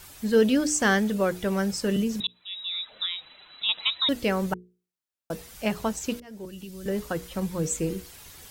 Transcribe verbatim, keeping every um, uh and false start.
যদিও চান্দ বৰ্তমান চল্লিছ তেওঁ এষষ্ঠিটা গ'ল দিবলৈ সক্ষম হৈছিল।